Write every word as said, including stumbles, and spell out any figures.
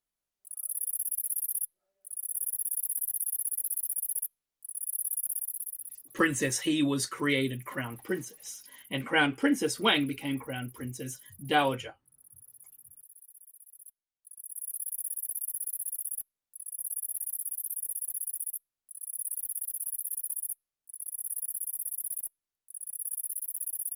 Princess He was created Crown Princess, and Crown Princess Wang became Crown Princess Dowager.